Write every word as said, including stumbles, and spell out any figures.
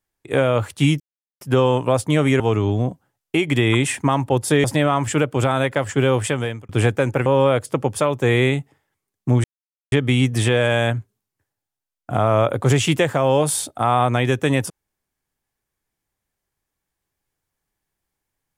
chtít do vlastního výrovodu, i když mám pocit, vlastně mám všude pořádek a všude o všem vím, protože ten první, jak jsi to popsal ty, může být, že uh, jako řešíte chaos a najdete něco,